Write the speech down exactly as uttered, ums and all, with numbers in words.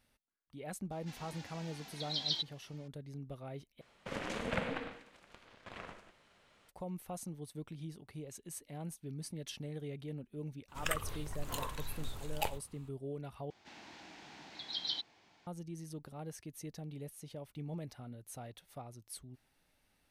Die ersten beiden Phasen kann man ja sozusagen eigentlich auch schon unter diesem Bereich fassen, wo es wirklich hieß, okay, es ist ernst, wir müssen jetzt schnell reagieren und irgendwie arbeitsfähig sein, aber trotzdem alle aus dem Büro nach Hause. Die Phase, die Sie so gerade skizziert haben, die lässt sich ja auf die momentane Zeitphase zu.